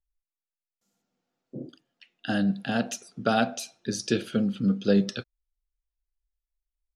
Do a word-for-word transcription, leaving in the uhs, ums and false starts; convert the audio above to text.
An at-bat is different from a plate appearance.